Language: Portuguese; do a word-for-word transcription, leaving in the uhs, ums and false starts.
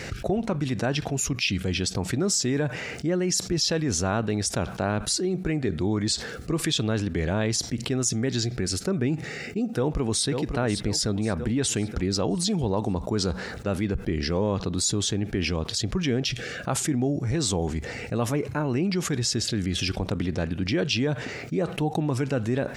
contabilidade consultiva e gestão financeira, e ela é especializada em startups, empreendedores, profissionais liberais, pequenas e médias empresas também. Então, para você que está aí pensando em abrir a sua empresa ou desenrolar alguma coisa da vida P J, do seu C N P J, assim por diante, a Firmoo resolve. Ela vai além de oferecer serviços de contabilidade do dia a dia e atua como uma verdadeira